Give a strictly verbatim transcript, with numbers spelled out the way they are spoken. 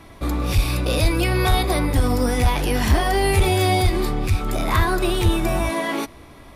In your mind I know that you're hurting, that I'll be there.